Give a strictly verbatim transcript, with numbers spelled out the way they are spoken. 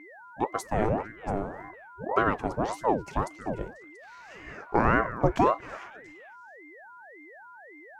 Постоянно. Давайте спросим интересных людей. Окей.